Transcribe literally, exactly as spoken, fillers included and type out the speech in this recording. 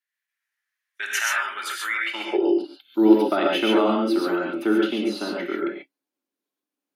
The town was free peopled, ruled by Chouans around the thirteenth century.